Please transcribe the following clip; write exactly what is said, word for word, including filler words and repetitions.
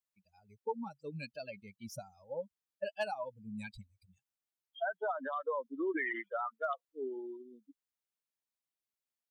ဒီကလေပုံမှန်သုံးနဲ့တက်လိုက်တဲ့ကိစ္စရောအဲ့အဲ့ဒါရောဘယ်လိုများထင်လဲခင်ဗျအဲ့ဒါကြတော့သူတို့တွေကဟို